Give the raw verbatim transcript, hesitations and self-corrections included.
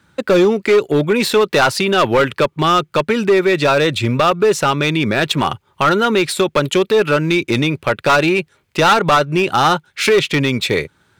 કહ્યું કે ઓગણીસો ત્યાસીના વર્લ્ડ કપમાં કપિલ દેવે જ્યારે ઝિમ્બાબ્વે સામેની મેચમાં અણનમ એકસો પંચોતેર રનની ઇનિંગ ફટકારી ત્યારબાદની આ શ્રેષ્ઠ ઇનિંગ છે.